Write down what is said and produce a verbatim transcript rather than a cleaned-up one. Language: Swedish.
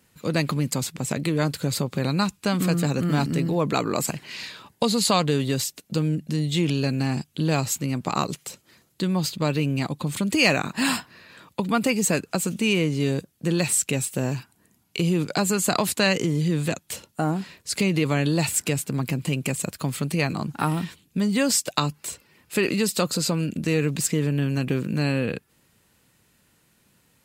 Och den kom in till oss och bara så här, gud jag har inte kunnat sova på hela natten för mm, att vi hade ett mm, möte mm. igår, bla bla, så här. Och så sa du just de, den gyllene lösningen på allt. Du måste bara ringa och konfrontera. Och man tänker så här, alltså det är ju det läskigaste i huvudet. Alltså så här, ofta i huvudet uh. så kan ju det vara det läskigaste man kan tänka sig att konfrontera någon. Uh. Men just att, för just också som det du beskriver nu när du, när